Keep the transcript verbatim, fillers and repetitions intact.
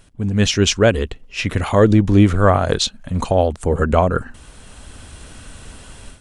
When the mistress read it, she could hardly believe her eyes and called for her daughter.